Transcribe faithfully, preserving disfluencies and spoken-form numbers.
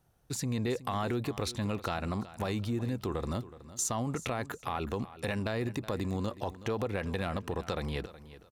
സിംഗിന്റെ ആരോഗ്യ പ്രശ്നങ്ങൾ കാരണം വൈകിയതിനെ തുടർന്ന് സൗണ്ട് ട്രാക്ക് ആൽബം രണ്ടായിരത്തി പതിമൂന്ന് ഒക്ടോബർ രണ്ടിനാണ് പുറത്തിറങ്ങിയത്.